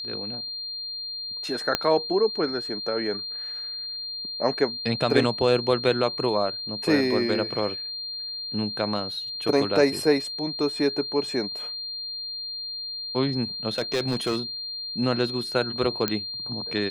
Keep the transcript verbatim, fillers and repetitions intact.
de una. Si es cacao puro, pues le sienta bien. Aunque En cambio, trein- no poder volverlo a probar, no poder volver a sí, probar nunca más treinta y chocolate. seis punto siete por ciento. Uy, o sea que muchos no les gusta el brócoli, como que